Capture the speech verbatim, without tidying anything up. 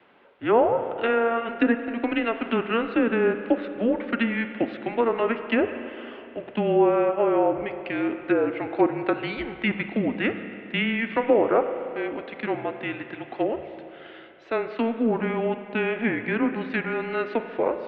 Ja, eh, direkt när du kommer innanför dörren så är det ett påskbord, för det är ju påskom bara några veckor. Och då eh, har jag mycket där från Karin Dahlin, D B K D. Det är ju från Vara eh, och tycker om att det är lite lokalt. Sen så går du åt eh, höger och då ser du en eh, soffa